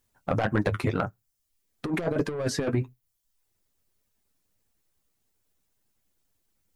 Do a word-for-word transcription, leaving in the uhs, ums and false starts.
Badminton खेलना। तुम क्या करते हो वैसे अभी?